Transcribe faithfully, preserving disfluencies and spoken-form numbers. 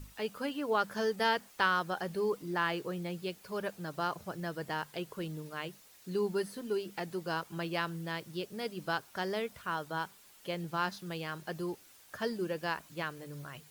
ꯑꯩꯈꯣꯏꯒꯤ ꯋꯥꯈꯜꯗ ꯇꯥꯕ ꯑꯗꯨ ꯂꯥꯏ ꯑꯣꯏꯅ ꯌꯦꯛꯊꯣꯔꯛꯅꯕ ꯍꯣꯠꯅꯕꯗ ꯑꯩꯈꯣꯏ ꯅꯨꯡꯉꯥꯏ, ꯂꯨꯕꯁꯨ ꯂꯨꯏ ꯑꯗꯨꯒ ꯃꯌꯥꯝꯅ ꯌꯦꯛꯅꯔꯤꯕ ꯀꯂꯔ ꯊꯥꯕ ꯀꯦꯟꯚꯥꯁ ꯃꯌꯥꯝ ꯑꯗꯨ ꯈꯜꯂꯨꯔꯒ ꯌꯥꯝꯅ ꯅꯨꯡꯉꯥꯏ꯫